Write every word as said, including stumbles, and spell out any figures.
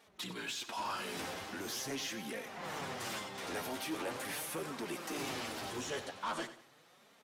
Optimus Prime. Le seize juillet, l'aventure la plus fun de l'été. Vous êtes avec